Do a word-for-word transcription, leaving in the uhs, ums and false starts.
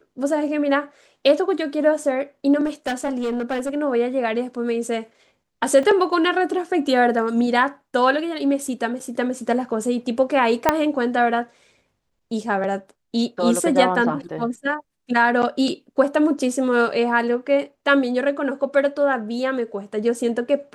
Vos sabés que, mira, esto que yo quiero hacer y no me está saliendo, parece que no voy a llegar y después me dice, hacete un poco una retrospectiva, ¿verdad? Mira todo lo que... Y me cita, me cita, me cita las cosas y tipo que ahí caes en cuenta, ¿verdad? Hija, ¿verdad? Y Todo lo que hice ya ya tantas avanzaste. cosas, claro, y cuesta muchísimo, es algo que también yo reconozco, pero todavía me cuesta. Yo siento que